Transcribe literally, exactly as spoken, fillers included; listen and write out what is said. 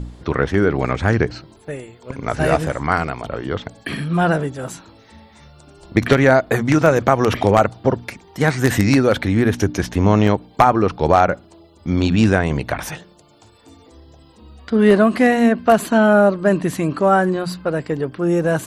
Tú resides en Buenos Aires. Sí, Buenos Una ciudad Aires. hermana, maravillosa. Maravillosa. Victoria, viuda de Pablo Escobar, ¿por qué te has decidido a escribir este testimonio, Pablo Escobar, mi vida y mi cárcel? Tuvieron que pasar veinticinco años para que yo pudiera